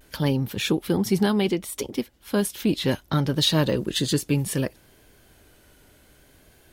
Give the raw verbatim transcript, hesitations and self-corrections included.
claim for short films, he's now made a distinctive first feature, Under the Shadow, which has just been selected.